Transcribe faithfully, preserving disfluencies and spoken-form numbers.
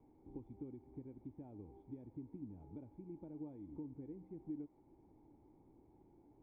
Expositores jerarquizados de Argentina, Brasil y Paraguay. Conferencias de los...